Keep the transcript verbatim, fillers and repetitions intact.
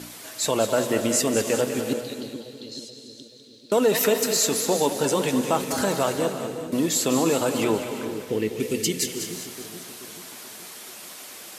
sur la base des missions d'intérêt public. Dans les faits, ce fonds représente une part très variable selon les radios. Pour les plus petites,